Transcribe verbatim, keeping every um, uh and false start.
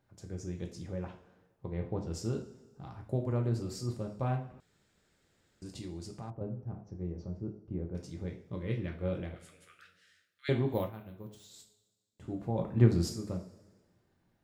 这个是一个机会啦 ，OK， 或者是啊过不到六十四分半，十九五十八分啊，这个也算是第二个机会 ，OK， 两个两个方法。OK， 如果他能够突破六十四分，